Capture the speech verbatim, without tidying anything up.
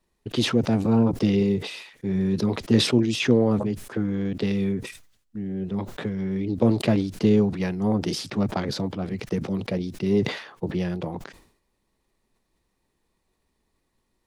qui souhaitent avoir des, euh, donc des solutions avec euh, des, euh, donc, euh, une bonne qualité ou bien non, des sites web par exemple avec des bonnes qualités ou bien donc.